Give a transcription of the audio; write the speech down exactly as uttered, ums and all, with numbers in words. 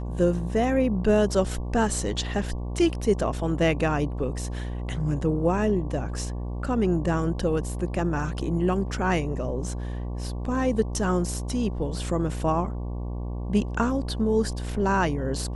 The very birds of passage have ticked it off on their guidebooks, and when the wild ducks, coming down towards the Camargue in long triangles, spy the town steeples from afar, the outmost flyers